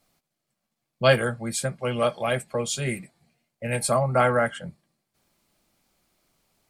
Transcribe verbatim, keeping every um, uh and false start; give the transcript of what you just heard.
Later, we simply let life proceed in its own direction.